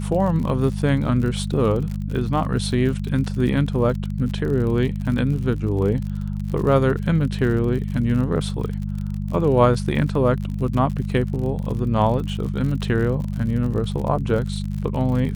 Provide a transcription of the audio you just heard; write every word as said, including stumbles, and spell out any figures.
form of the thing understood is not received into the intellect materially and individually, but rather immaterially and universally. Otherwise, the intellect would not be capable of the knowledge of immaterial and universal objects, but only